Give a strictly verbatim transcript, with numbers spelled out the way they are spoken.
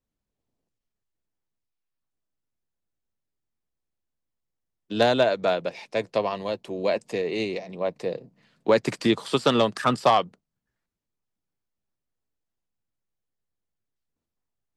لا لا، ب- بحتاج طبعا وقت، ووقت ايه يعني، وقت وقت كتير، خصوصا لو امتحان صعب.